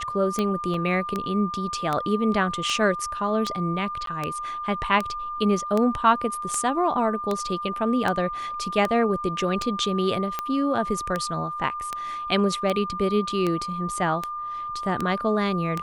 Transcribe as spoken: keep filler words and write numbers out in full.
clothing with the American in detail, even down to shirts, collars, and neckties, had packed in his own pockets the several articles taken from the other, together with the jointed Jimmy and a few of his personal effects, and was ready to bid adieu to himself, to that Michael Lanyard